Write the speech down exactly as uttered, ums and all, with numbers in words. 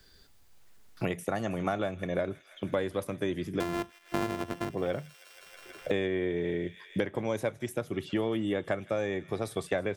muy extraña, muy mala en general. Es un país bastante difícil de volver a. Eh, ver cómo ese artista surgió y canta de cosas sociales